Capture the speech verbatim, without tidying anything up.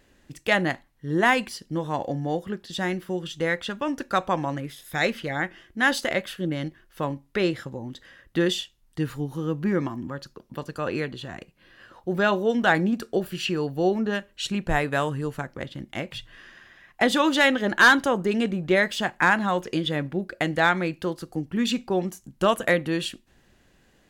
Het kennen lijkt nogal onmogelijk te zijn volgens Derksen, want de Kappa-man heeft vijf jaar naast de ex-vriendin van P. gewoond. Dus de vroegere buurman, wat ik al eerder zei. Hoewel Ron daar niet officieel woonde, sliep hij wel heel vaak bij zijn ex. En zo zijn er een aantal dingen die Derksen aanhaalt in zijn boek en daarmee tot de conclusie komt dat er dus